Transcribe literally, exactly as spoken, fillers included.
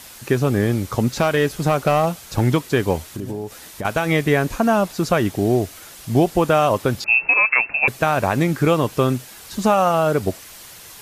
께서는 검찰의 수사가 정적 제거 그리고 야당에 대한 탄압 수사이고 무엇보다 어떤 했다라는 그런 어떤 수사를 목